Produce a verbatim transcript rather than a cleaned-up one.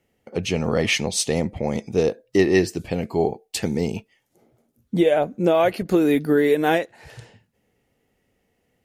a generational standpoint that it is the pinnacle to me. Yeah, no, I completely agree. And I,